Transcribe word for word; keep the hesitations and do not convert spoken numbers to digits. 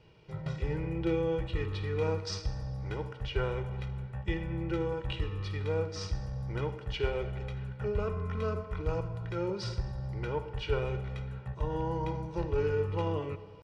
Indoor kitty loves milk jug. Indoor kitty loves milk jug. Glub, glub, glub goes milk jug all the live long